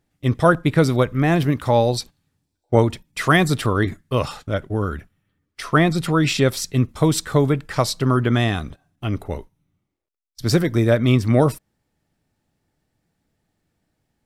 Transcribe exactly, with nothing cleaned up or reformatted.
in part because of what management calls, quote, transitory, ugh, that word, transitory shifts in post-COVID customer demand, unquote. Specifically, that means more